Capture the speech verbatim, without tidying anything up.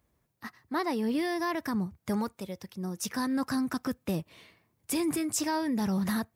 あ、まだ余裕があるかもって思ってる時の時間の感覚って全然違うんだろうなっ